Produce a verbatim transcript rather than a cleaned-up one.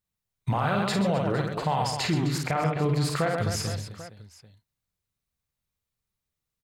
Mild to moderate class two skeletal discrepancy.